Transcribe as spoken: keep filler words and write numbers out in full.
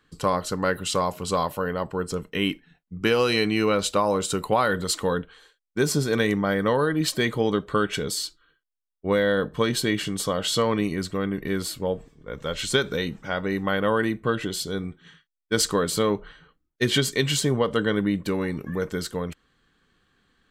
talks that Microsoft was offering upwards of eight billion U S dollars to acquire Discord. This is in a minority stakeholder purchase where PlayStation slash Sony is going to, is, well, that, that's just it. They have a minority purchase in Discord. So it's just interesting what they're going to be doing with this going